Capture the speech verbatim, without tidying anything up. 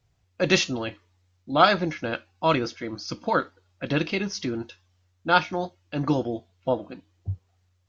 Additionally, live Internet audio streams support a dedicated student, national and global following.